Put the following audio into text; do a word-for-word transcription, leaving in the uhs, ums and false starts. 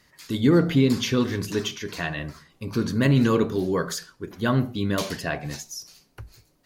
The European children's literature canon includes many notable works with young female protagonists.